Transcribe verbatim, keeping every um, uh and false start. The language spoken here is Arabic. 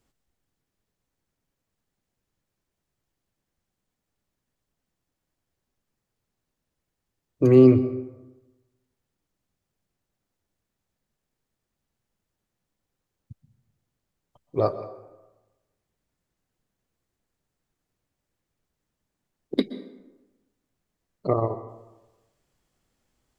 مين؟ لا. اه.